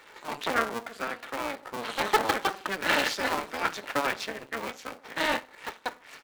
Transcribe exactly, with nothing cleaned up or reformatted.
I'm terrible because I cry, of course. I just get there, so I'm about to cry, genuinely.